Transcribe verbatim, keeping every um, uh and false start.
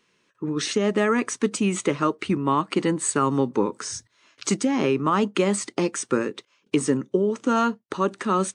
who will share their expertise to help you market and sell more books. Today, my guest expert is an author, podcast